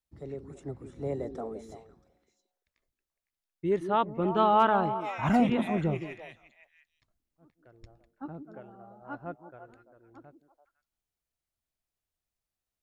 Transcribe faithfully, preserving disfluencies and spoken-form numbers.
चलिए कुछ न कुछ ले लेता हूँ इससे। पीर साहब बंदा आ रहा है, अरे सीरियस हो जाओ। हक अल्लाह, हक अल्लाह, हक अल्लाह।